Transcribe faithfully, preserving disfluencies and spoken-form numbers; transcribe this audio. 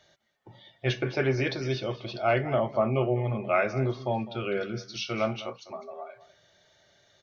Er spezialisierte sich auf durch eigene auf Wanderungen und Reisen geformte realistische Landschaftsmalerei.